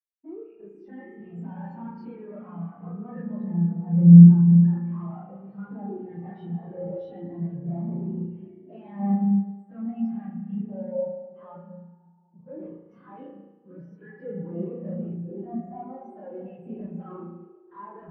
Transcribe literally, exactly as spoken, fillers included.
Hey, this is Tracy. So I talked to uh, a wonderful gentleman by the name of doctor Scott Kellogg, and we talked about the intersection of ambition and identity. And so many times people have really tight, restricted ways that they see themselves. So they may see themselves as a